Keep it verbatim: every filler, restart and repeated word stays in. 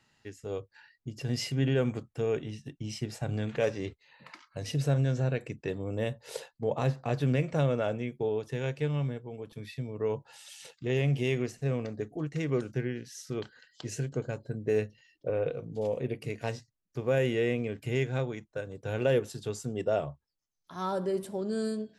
그래서 이천십일 년부터 이십삼 년까지 한 십삼 년 살았기 때문에 뭐 아주, 아주 맹탕은 아니고 제가 경험해 본 것 중심으로 여행 계획을 세우는데 꿀테이블을 드릴 수 있을 것 같은데 어, 뭐 이렇게 가시, 두바이 여행을 계획하고 있다니 더할 나위 없이 좋습니다. 아, 네, 저는